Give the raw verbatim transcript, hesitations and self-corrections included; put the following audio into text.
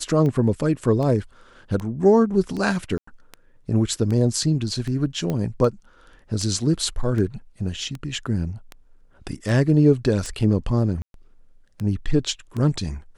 strung from a fight for life, had roared with laughter, in which the man seemed as if he would join, but as his lips parted in a sheepish grin, the agony of death came upon him, and he pitched grunting